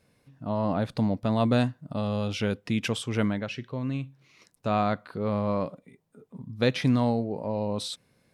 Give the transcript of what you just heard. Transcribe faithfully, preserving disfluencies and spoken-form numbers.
aj v tom OpenLabe, že tí, čo sú že mega šikovní, tak väčšinou